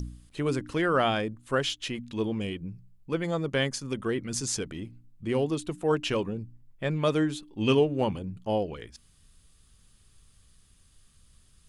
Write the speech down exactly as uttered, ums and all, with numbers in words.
She was a clear-eyed, fresh-cheeked little maiden, living on the banks of the great Mississippi, the oldest of four children, and mother's little woman always.